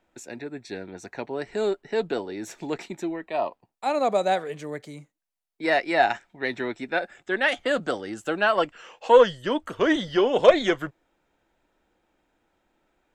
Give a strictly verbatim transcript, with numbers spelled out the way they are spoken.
enter the gym as a couple of hill hillbillies looking to work out. I don't know about that, Ranger Wiki. Yeah, yeah, Ranger Wiki. That they're not hillbillies. They're not like, hi yo, hi yo, hi everybody.